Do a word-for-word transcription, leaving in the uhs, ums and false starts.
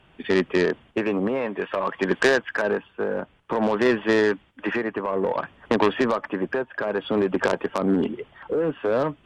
diferite evenimente sau activități care să promoveze diferite valori, inclusiv activități care sunt dedicate familiei. Însă,